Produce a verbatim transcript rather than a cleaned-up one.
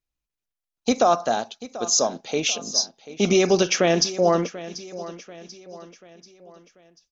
He thought that, with some patience, he'd be able to transform